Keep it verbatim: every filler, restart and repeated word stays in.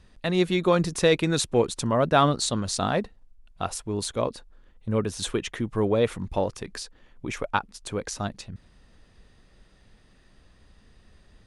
"Any of you going to take in the sports tomorrow down at Summerside?" asked Will Scott, in order to switch Cooper away from politics, which were apt to excite him.